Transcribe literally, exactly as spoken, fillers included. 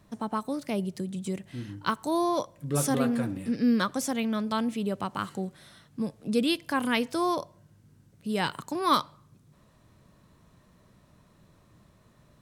Papa aku kayak gitu jujur. Hmm. Aku sering ya? mm, aku sering nonton video papa aku. Jadi karena itu ya aku mau